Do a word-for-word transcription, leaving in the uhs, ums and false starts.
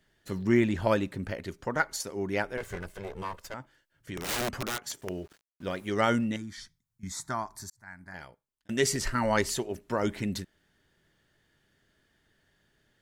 for really highly competitive products that are already out there for an affiliate marketer. For your own products, for like your own niche, you start to stand out. And this is how I sort of broke into